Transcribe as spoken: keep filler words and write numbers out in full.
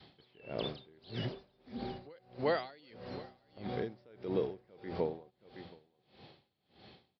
Where, where are you? Where are you? I'm inside the little cubby hole. Cubby hole.